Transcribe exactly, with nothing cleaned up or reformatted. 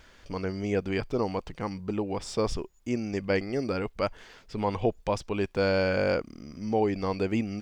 Man är medveten om att det kan blåsa så in i bängen där uppe. Så man hoppas på lite mojnande vind.